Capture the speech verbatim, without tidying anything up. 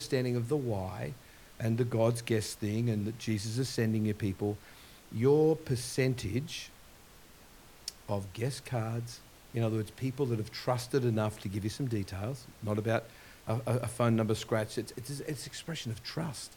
understanding of the why and the God's guest thing and that Jesus is sending you people, your percentage of guest cards, in other words, people that have trusted enough to give you some details, not about a, a phone number scratch, it's, it's, it's an expression of trust.